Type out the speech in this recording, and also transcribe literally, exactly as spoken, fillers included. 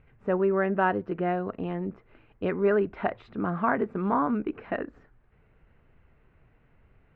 So we were invited to go, and it really touched my heart as a mom because